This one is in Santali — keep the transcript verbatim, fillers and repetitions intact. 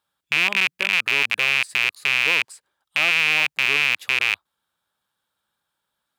ᱱᱚᱣᱟ ᱢᱤᱫᱴᱟᱝ ᱰᱨᱚᱯ ᱰᱟᱣᱩᱱ ᱥᱤᱞᱮᱠᱥᱚᱱ ᱵᱚᱠᱥ ᱟᱨ ᱱᱚᱣᱟ ᱯᱩᱨᱟᱹ ᱱᱤᱪᱷᱚᱲᱟ